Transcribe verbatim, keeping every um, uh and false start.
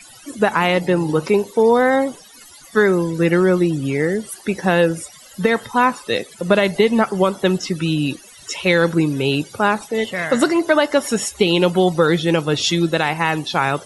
that I had been looking for for literally years, because they're plastic, but I did not want them to be terribly made plastic. Sure. I was looking for like a sustainable version of a shoe that I had in childhood.